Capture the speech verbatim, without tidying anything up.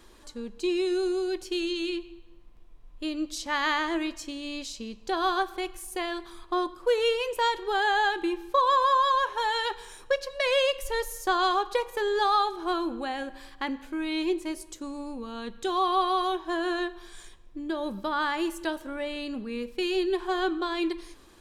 To duty in charity she doth excel all queens that were before her, which makes her subjects love her well, and princes to adore her. No vice doth reign within her mind,